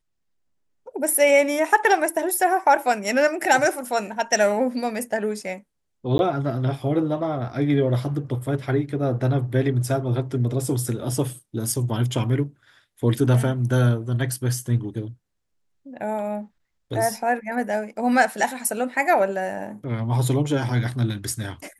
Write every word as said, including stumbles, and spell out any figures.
بس يعني حتى لو ما يستاهلوش صراحة حوار فن، يعني انا ممكن اعمله في الفن حتى لو هما ما يستاهلوش يعني. والله انا انا حوار ان انا اجري ورا حد بطفايه حريق كده، ده انا في بالي من ساعه ما دخلت المدرسه، بس للاسف للاسف ما عرفتش اعمله. فقلت ده اه. فاهم، ده ده next best thing وكده. اه. لا بس الحوار جامد اوي. هما في الاخر حصل لهم حاجة ولا؟ آه، ما حصلهمش اي حاجه، احنا اللي لبسناها.